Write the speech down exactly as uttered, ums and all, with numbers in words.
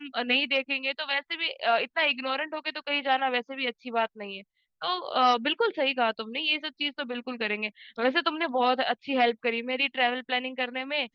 हम नहीं देखेंगे तो वैसे भी अ, इतना इग्नोरेंट होके तो कहीं जाना वैसे भी अच्छी बात नहीं है। तो अ, बिल्कुल सही कहा तुमने, ये सब चीज तो बिल्कुल करेंगे। वैसे तुमने बहुत अच्छी हेल्प करी मेरी ट्रैवल प्लानिंग करने में।